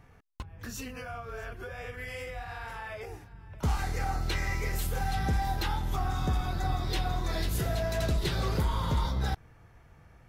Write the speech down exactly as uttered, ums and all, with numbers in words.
Cause you know that, baby, I I'm your biggest fan. I follow you until you love me.